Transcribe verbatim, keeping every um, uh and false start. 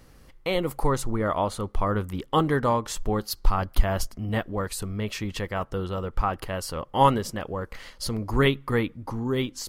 And, of course, we are also part of the Underdog Sports Podcast Network, so make sure you check out those other podcasts on this network. Some great, great, great